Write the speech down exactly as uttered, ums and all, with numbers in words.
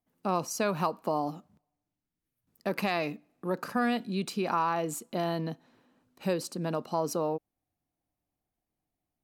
Oh, so helpful. Okay, recurrent U T Is in postmenopausal.